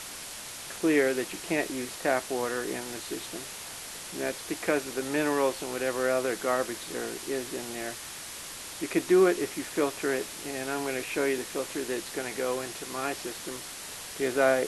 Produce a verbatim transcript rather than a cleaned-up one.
clear that you can't use tap water in the system. And that's because of the minerals and whatever other garbage there is in there. You could do it if you filter it, and I'm going to show you the filter that's going to go into my system, because I